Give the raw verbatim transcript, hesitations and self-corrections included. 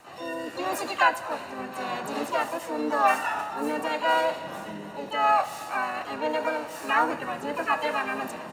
Curiosity কাজ করতো যে জিনিসটা এত সুন্দর, অন্য জায়গায় এটা অ্যাভেলেবল নাও হতে পারে যেহেতু হাতে বানানো যায়।